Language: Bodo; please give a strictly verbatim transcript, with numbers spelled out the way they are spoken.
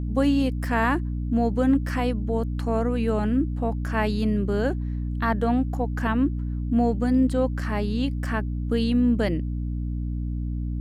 बैयिखा मबोनखायबथर यन फखायिनबो आदं खखाम मबोनजखायि खाखबैमबोन।